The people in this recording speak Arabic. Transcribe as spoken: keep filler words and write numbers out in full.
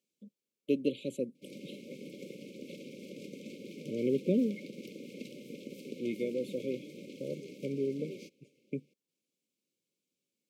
ضد الحسد. يعني بتنور. الإجابة صحيح. الحمد لله.